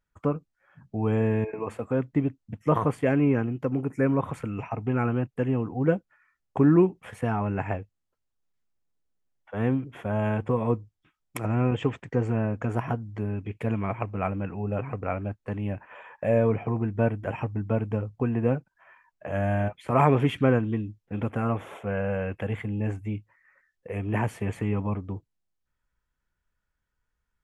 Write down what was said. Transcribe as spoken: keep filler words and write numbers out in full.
اكتر. والوثائقيات دي بت- بتلخص يعني يعني انت ممكن تلاقي ملخص الحربين العالميه التانيه والاولى كله في ساعه ولا حاجه. فاهم؟ فتقعد. انا شفت كذا كذا حد بيتكلم عن الحرب العالميه الاولى، الحرب العالميه الثانيه، آه والحروب البرد الحرب البارده كل ده. آه بصراحه ما فيش ملل منه. انت تعرف آه تاريخ الناس دي، آه من الناحيه السياسيه برضو.